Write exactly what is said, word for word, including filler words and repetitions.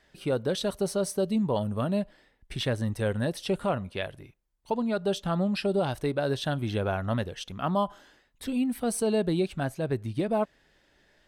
یادداشت اختصاص دادیم با عنوان پیش از اینترنت چه کار می‌کردی؟ خب اون یادداشت تموم شد و هفته بعدش هم ویژه برنامه داشتیم، اما تو این فاصله به یک مطلب دیگه بر